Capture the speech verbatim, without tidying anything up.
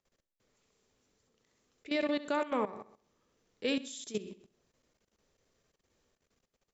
первый канал эйч ди